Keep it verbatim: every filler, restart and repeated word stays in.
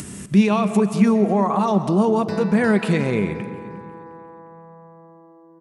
Be off with you or I'll blow up the barricade.